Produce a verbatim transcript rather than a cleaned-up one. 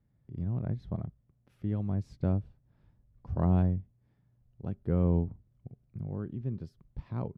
you know what? I just want to feel my stuff, cry, let go, or even just pout.